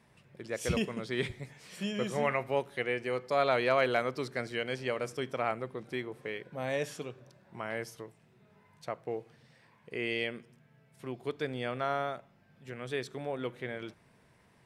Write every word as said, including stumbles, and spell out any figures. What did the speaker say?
el día que sí. lo conocí. Sí, fue sí, como, sí. no puedo creer, llevo toda la vida bailando tus canciones y ahora estoy trabajando contigo. Fue maestro. Maestro, chapó. Eh, Fruco tenía una, yo no sé, es como lo que en el